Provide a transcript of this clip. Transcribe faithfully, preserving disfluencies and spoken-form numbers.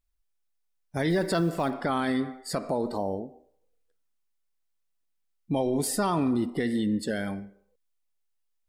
喺一真法界十部圖，冇生滅嘅現象。